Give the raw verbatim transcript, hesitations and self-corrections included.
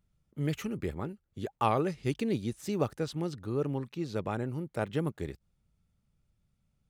مےٚ چھنہٕ بیہان یہ آلہٕ ہیٚکہ نہٕ ییتھِسٕے وقتس منٛز غیر ملکی زبانن ہنٛد ترجمہٕ کٔرتھ۔